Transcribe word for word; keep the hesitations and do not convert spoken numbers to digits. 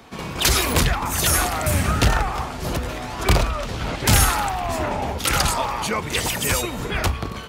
Job yet, still.